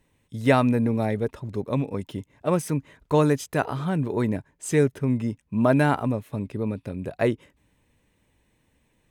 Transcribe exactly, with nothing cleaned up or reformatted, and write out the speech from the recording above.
ꯌꯥꯝꯅ ꯅꯨꯡꯉꯥꯏꯕ ꯊꯧꯗꯣꯛ ꯑꯃ ꯑꯣꯏꯈꯤ ꯑꯃꯁꯨꯡ ꯀꯣꯂꯦꯖꯇ ꯑꯍꯥꯟꯕ ꯑꯣꯏꯅ ꯁꯦꯜ-ꯊꯨꯝꯒꯤ ꯃꯅꯥ ꯑꯃ ꯐꯪꯈꯤꯕ ꯃꯇꯝꯗ ꯑꯩ